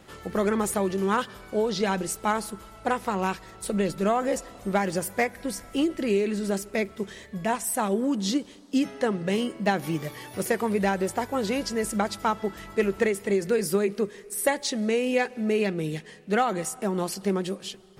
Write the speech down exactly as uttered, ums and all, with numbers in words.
O programa Saúde no Ar hoje abre espaço para falar sobre as drogas em vários aspectos, entre eles os aspectos da saúde e também da vida. Você é convidado a estar com a gente nesse bate-papo pelo três três dois oito, sete seis seis seis. Drogas é o nosso tema de hoje.